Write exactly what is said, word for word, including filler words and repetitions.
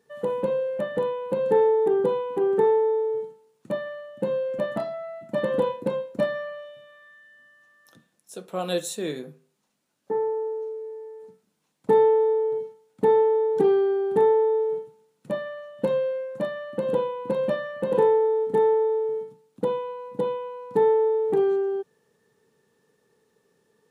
Soprano two.